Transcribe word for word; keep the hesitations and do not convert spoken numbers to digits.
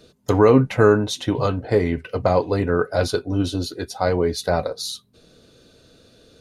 The road turns to unpaved about later as it loses its highway status.